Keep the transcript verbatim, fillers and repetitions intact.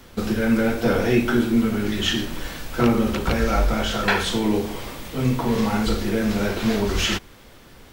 Rendelettel a helyi közművelési feladatok ellátásáról szóló önkormányzati rendelet módosítását.